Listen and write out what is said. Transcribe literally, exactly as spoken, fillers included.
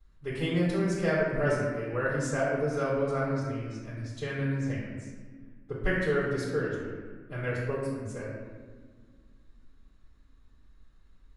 They came into his cabin presently, where he sat with his elbows on his knees and his chin in his hands, the picture of discouragement, and their spokesman said,